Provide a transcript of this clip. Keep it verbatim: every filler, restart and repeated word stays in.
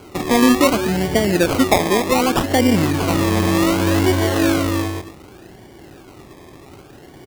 l'intera comunità universitaria e alla cittadinanza.